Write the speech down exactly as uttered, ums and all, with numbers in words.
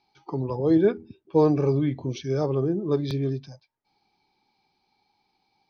com la boira, poden reduir considerablement la visibilitat.